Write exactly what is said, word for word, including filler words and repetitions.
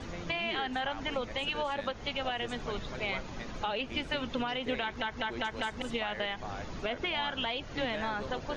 नरम दिल होते हैं कि वो हर बच्चे के बारे में सोचते हैं। और इस चीज से तुम्हारी जो डांट डांट डांट डांट डांट मुझे याद आया। वैसे यार लाइफ जो है ना सब कुछ